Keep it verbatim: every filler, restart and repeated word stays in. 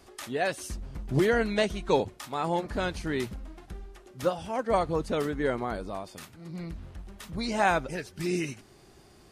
Yes, we're in Mexico, my home country. The Hard Rock Hotel Riviera Maya is awesome. Mm-hmm. We have... It's big.